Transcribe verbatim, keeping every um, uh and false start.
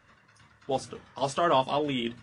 Well, st I'll start off. I'll lead.